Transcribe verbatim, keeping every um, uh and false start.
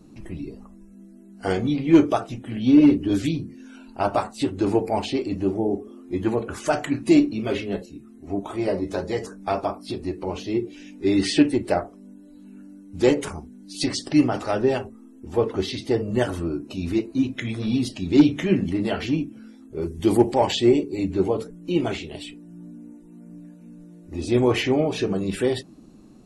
particulière, un milieu particulier de vie à partir de vos pensées et de vos et de votre faculté imaginative. Vous créez un état d'être à partir des pensées, et cet état d'être s'exprime à travers votre système nerveux qui véhiculise, qui véhicule l'énergie de vos pensées et de votre imagination. Les émotions se manifestent